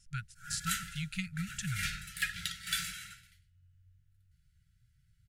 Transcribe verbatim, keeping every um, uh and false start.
But stop, you can't go tonight.